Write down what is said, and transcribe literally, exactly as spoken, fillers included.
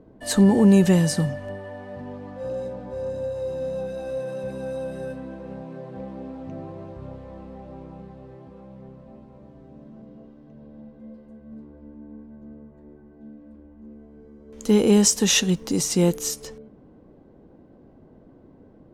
zum Universum. Der erste Schritt ist jetzt,